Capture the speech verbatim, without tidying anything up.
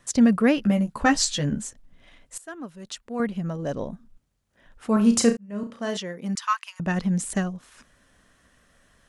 asked him a great many questions, some of which bored him a little, for he took no pleasure in talking about himself.